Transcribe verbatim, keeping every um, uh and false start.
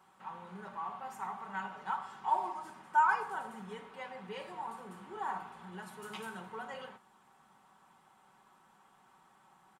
அவங்க வந்து இந்த பாவக்காய் சாப்பிட்றதுனால அப்படின்னா அவங்களுக்கு வந்து தாய்ப்பால் வந்து இயற்கையாகவே வேகமாக வந்து ஊற நல்லா சுரந்து அந்த குழந்தைகளுக்கு